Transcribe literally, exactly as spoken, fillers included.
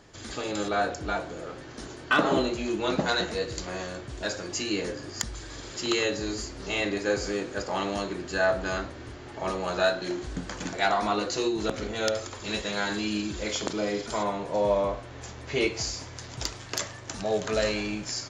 clean a lot, lot better. I only use one kind of edges, man. That's them T-edges. T-edges and this, that's it. That's the only one to get the job done. The only ones I do. I got all my little tools up in here. Anything I need, extra blades, comb, or picks, more blades,